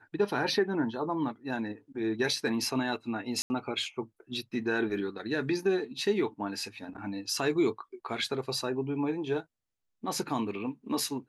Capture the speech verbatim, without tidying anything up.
Bir defa her şeyden önce adamlar yani e, gerçekten insan hayatına, insana karşı çok ciddi değer veriyorlar. Ya bizde şey yok maalesef yani hani saygı yok. Karşı tarafa saygı duymayınca nasıl kandırırım, nasıl